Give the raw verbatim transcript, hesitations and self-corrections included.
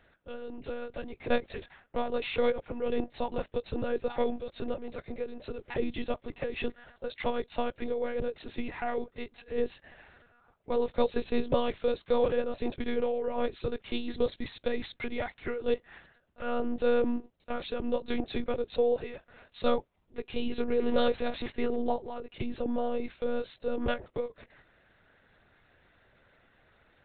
and uh, then you connect it. Right, let's show it up and running. Top left button there is the home button. That means I can get into the Pages application. Let's try typing away on it to see how it is. Well, of course, this is my first go at it, and I seem to be doing all right, so the keys must be spaced pretty accurately. And um, actually, I'm not doing too bad at all here. So the keys are really nice. They actually feel a lot like the keys on my first uh, MacBook.